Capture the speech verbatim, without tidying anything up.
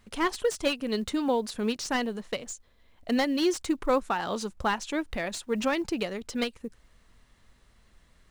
A cast was taken in two molds from each side of the face, and then these two profiles of plaster of Paris were joined together to make the